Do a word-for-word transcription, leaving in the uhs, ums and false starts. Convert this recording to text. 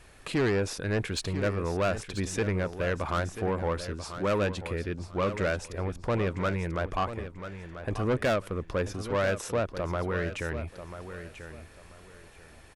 Curious and interesting Curious nevertheless and interesting to be sitting up there behind four horses, behind well-educated, well-dressed, and with plenty of money in my pocket, and to look out for the places where I had slept on my weary journey.